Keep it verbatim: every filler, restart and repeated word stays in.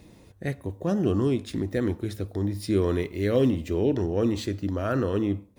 Ecco, quando noi ci mettiamo in questa condizione e ogni giorno, ogni settimana, ogni